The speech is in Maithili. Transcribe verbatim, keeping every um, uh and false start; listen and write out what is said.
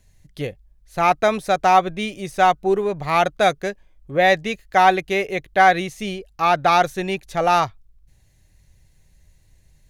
सातम शताब्दी ईसा पूर्व भारतक वैदिक काल के एकटा ऋषि आ दार्शनिक छलाह।